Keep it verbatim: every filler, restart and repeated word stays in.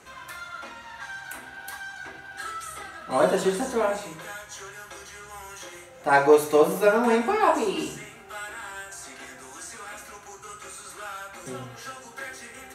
Olha, tá cheio de tatuagem. Tá gostosão, hein, papi?